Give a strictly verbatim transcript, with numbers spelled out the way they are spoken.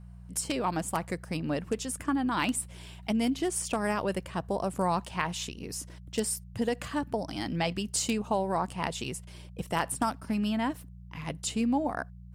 too, almost like a cream would, which is kind of nice. And then just start out with a couple of raw cashews. Just put a couple in, maybe two whole raw cashews. If that's not creamy enough, add two more.